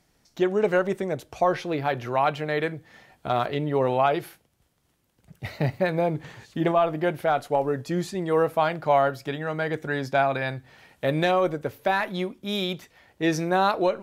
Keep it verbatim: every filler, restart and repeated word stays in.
Get rid of everything that's partially hydrogenated uh, in your life. And then eat a lot of the good fats while reducing your refined carbs, getting your omega threes dialed in. And know that the fat you eat is not what